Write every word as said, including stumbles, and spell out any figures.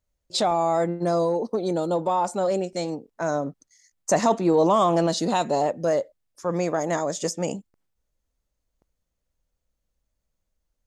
H R, no, you know, no boss, no anything um, to help you along unless you have that. But for me right now, it's just me.